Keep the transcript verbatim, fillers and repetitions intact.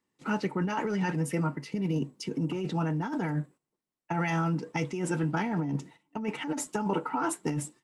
project, we're not really having the same opportunity to engage one another around ideas of environment. And we kind of stumbled across this